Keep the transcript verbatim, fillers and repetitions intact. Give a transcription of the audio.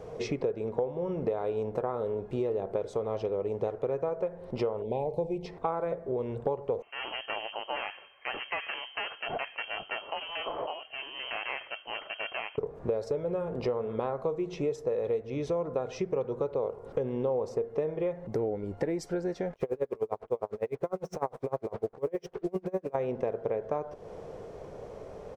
ieșită din comun de a intra în pielea personajelor interpretate, John Malkovich are un portofoliu De asemenea, John Malkovich este regizor, dar și producător. În nouă septembrie două mii treisprezece, celebrul actor american s-a aflat la București, unde l-a interpretat